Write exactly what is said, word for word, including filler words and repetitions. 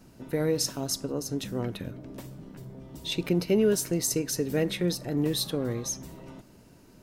various hospitals in Toronto. She continuously seeks adventures and new stories,